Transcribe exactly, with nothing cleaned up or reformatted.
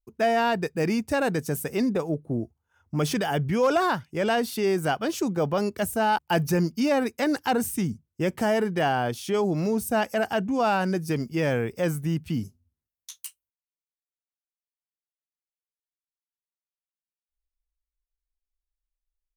ɗaya da ɗari tara da casa'in da uku, Moshood Abiola ya lashe zaben shugaban ƙasa a jam'iyyar N R C ya kayar da Shehu Musa Yar'adua na jam'iyyar S D P.